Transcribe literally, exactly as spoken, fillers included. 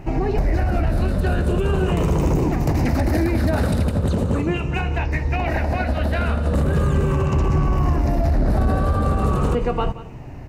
¡Pelado la concha de tu madre! ¡Esta Sevilla! ¡Primer planta, sector, refuerzo ya! ¡Capaz!